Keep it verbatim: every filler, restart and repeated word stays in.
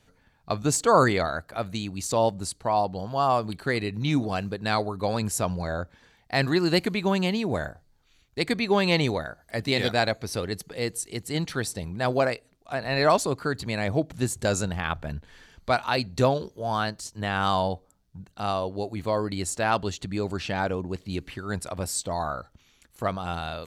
of the story arc of the, we solved this problem. Well, we created a new one, but now we're going somewhere. And really, they could be going anywhere. They could be going anywhere at the end yeah. of that episode. It's it's it's interesting. Now, what I and it also occurred to me, and I hope this doesn't happen, but I don't want now uh, what we've already established to be overshadowed with the appearance of a star from a